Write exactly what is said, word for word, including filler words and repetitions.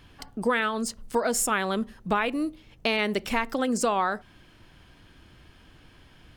grounds for asylum. Biden and the cackling czar